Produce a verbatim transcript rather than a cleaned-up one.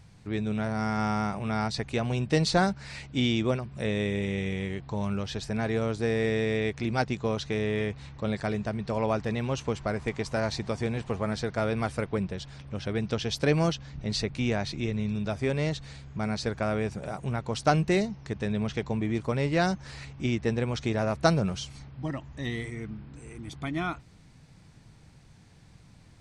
Viendo una, una sequía muy intensa y bueno, eh, con los escenarios de climáticos que con el calentamiento global tenemos, pues parece que estas situaciones pues van a ser cada vez más frecuentes. Los eventos extremos en sequías y en inundaciones van a ser cada vez una constante que tendremos que convivir con ella y tendremos que ir adaptándonos. Bueno, eh, en España